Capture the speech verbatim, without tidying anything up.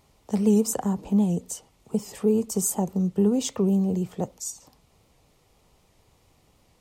The leaves are pinnate with three to seven bluish-green leaflets.